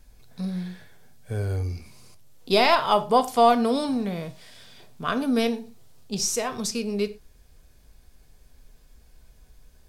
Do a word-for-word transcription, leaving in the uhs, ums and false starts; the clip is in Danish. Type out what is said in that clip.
Mm. Øhm. Ja, og hvorfor nogle, øh, mange mænd, især måske den lidt